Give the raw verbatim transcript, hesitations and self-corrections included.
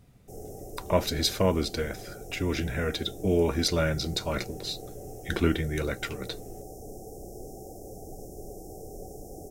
After his father's death, George inherited all his lands and titles, including the electorate.